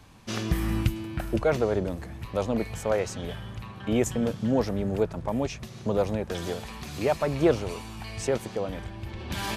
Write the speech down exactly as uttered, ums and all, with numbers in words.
У каждого ребенка должна быть своя семья. И если мы можем ему в этом помочь, мы должны это сделать. Я поддерживаю «Сердце километра».